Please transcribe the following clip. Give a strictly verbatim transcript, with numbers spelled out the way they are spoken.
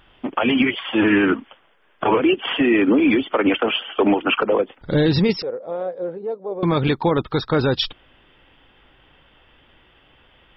але ёсць гаварыць, ну і ёсць пра нешта, што можна шкадаваць. Зміцер, а як бы вы маглі коротко сказаць, што